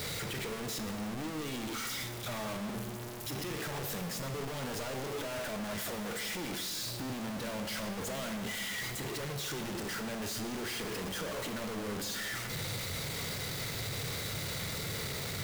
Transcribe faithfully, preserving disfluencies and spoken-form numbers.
particular incident, really, um, it did a couple things. Number one, as I look back on my former chiefs, Booty Mandel and Sean Levine, it demonstrated the tremendous leadership they took. In other words,